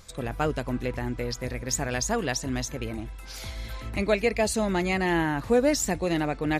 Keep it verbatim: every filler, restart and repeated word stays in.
con la pauta completa antes de regresar a las aulas el mes que viene. En cualquier caso, mañana jueves acuden a vacunarse